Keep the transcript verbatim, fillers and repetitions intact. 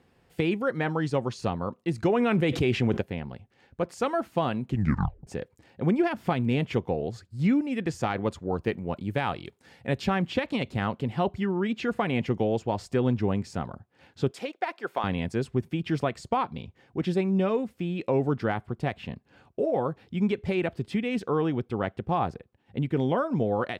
Favorite memories over summer is going on vacation with the family. But summer fun can get it. And when you have financial goals, you need to decide what's worth it and what you value. And a Chime checking account can help you reach your financial goals while still enjoying summer. So take back your finances with features like SpotMe, which is a no-fee overdraft protection. Or you can get paid up to two days early with direct deposit. And you can learn more at